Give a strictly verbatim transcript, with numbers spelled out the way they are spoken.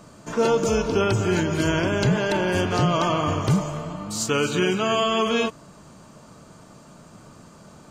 कब तक नैना सजना